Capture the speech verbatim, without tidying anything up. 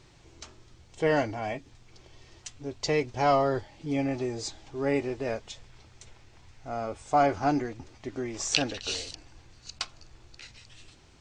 Fahrenheit. The Tag Power unit is rated at uh, five hundred degrees centigrade.